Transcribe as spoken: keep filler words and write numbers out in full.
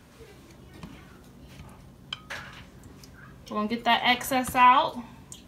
We're gonna get that excess out.